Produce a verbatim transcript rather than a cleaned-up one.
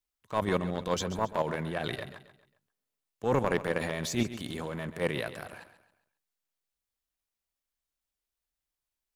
kavionmuotoisen vapauden jäljen. Porvariperheen silkki-ihoinen perijätär.